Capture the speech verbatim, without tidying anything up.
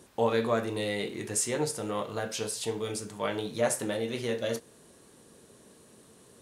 ove godine i da se jednostavno lepše osjećam, budem zadovoljniji. Jeste meni dve hiljade dvadeset